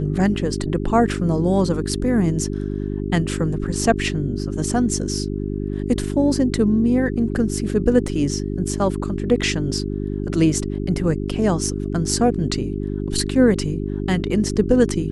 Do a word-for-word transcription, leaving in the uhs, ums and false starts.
ventures to depart from the laws of experience and from the perceptions of the senses, it falls into mere inconceivabilities and self-contradictions, at least into a chaos of uncertainty, obscurity, and instability